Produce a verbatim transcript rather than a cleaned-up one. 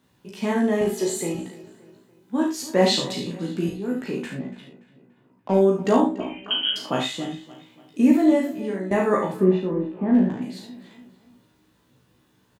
A canonized a saint, what specialty would be your patronage? Oh, don't question. Even if you're never officially canonized,